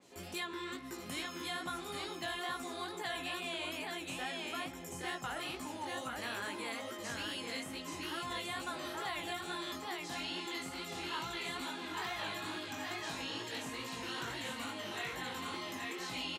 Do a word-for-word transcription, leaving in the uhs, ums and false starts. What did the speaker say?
दिव्यमङ्गलमूर्तये सर्वत्र परिपूर्णाय श्रीनृसिंहाय मङ्गलम् श्रीनृसिंहाय मङ्गलम् श्रीनृसिंहाय मङ्गलम्